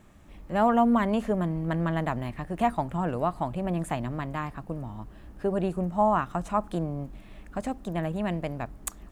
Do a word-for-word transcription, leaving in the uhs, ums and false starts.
แล้วแล้วมันนี่คือมันมันมันระดับไหนคะคือแค่ของทอดหรือว่าของที่มันยังใส่น้ำมันได้คะคุณหมอคือพอดีคุณพ่ออ่ะเขาชอบกินเขาชอบกินอะไรที่มันเป็นแบบ